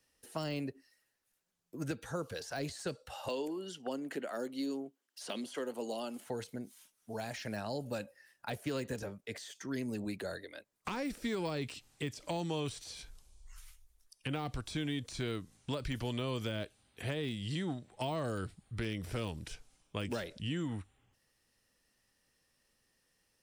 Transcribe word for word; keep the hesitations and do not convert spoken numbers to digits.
find the purpose. I suppose one could argue some sort of a law enforcement rationale, but I feel like that's an extremely weak argument. I feel like it's almost an opportunity to let people know that, hey, you are being filmed. Like, right. you